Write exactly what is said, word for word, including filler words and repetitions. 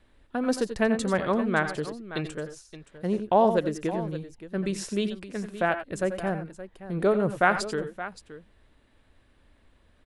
I must attend to my own master's interests, and eat all that is given me, and be sleek and fat as I can, and go no faster.